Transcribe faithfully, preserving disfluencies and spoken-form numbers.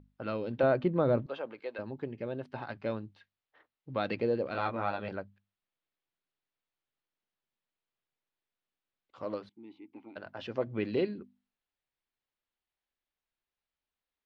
لو انت اكيد ما جربتهاش قبل كده، ممكن كمان نفتح اكونت وبعد كده تبقى العبها على مهلك. خلاص ماشي اتفقنا، انا اشوفك بالليل.